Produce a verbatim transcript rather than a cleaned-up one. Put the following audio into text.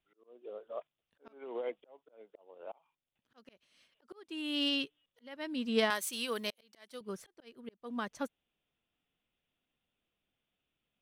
လို့ပြောတော့ဒီလိုပဲကြောက်တယ်ကြပါလားဟုတ်ကဲ့အခုဒီ Level Media စီ အီ အို နဲ့ Editor ချုပ်ကိုဆက်သွယ်ဥပဒေပုံမှန်